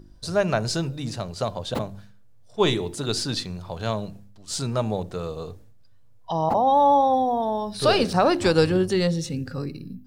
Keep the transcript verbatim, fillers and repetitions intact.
是在男生立场上好像会有这个事情，好像不是那么的哦，所以才会觉得就是这件事情可以